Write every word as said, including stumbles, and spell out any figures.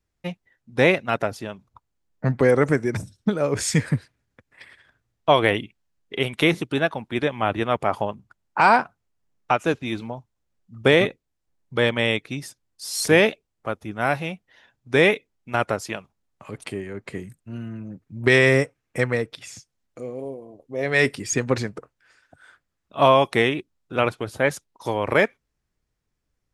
de natación. ¿Me puede repetir la opción? Ok. ¿En qué disciplina compite Mariano Pajón? A, atletismo, B, B M X, C, patinaje, D, natación. Ok, ok. Mm, B M X. Oh, B M X, cien por ciento. Ok, la respuesta es correcta.